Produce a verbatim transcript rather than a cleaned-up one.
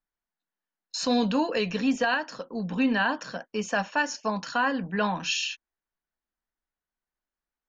Son dos est grisâtre ou brunâtre et sa face ventrale blanche.